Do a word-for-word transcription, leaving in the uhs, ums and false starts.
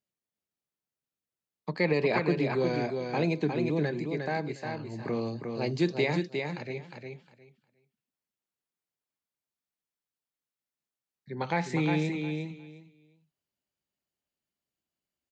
Oke, dari Oke, aku dari aku juga juga paling itu paling dulu, itu nanti dulu, kita nanti bisa kita bisa ngobrol ngobrol lanjut ya, lanjut ya, Arif. Arif. Terima Terima kasih. kasih.